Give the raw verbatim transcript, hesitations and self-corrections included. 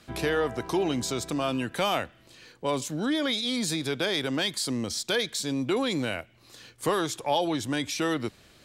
care of the cooling system on your car. Well, it's really easy today to make some mistakes in doing that. First, always make sure that